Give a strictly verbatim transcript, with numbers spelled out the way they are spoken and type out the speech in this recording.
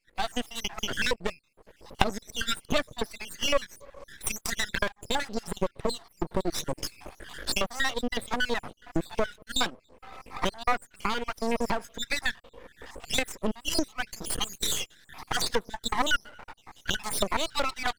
as if he had them, as if he was different in his years, he didn't have changes in the people patients. So here in this area, we start on, the Lord Almighty has given this movement of the Ashtafatihun, in the Sahaba radiallahu